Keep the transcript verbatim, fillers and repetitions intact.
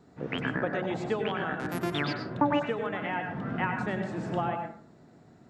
But then you still want to still want to add accents, just like